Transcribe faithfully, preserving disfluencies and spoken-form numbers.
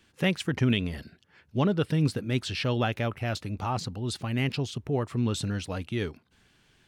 Thanks for tuning in. One of the things that makes a show like Outcasting possible is financial support from listeners like you.